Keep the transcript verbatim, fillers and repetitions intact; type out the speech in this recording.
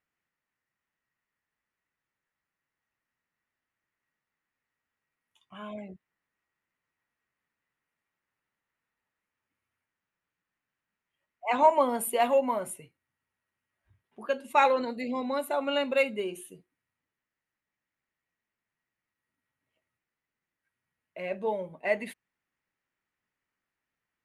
Ai. É romance, é romance. Porque tu falou não de romance, aí eu me lembrei desse. É bom, é dif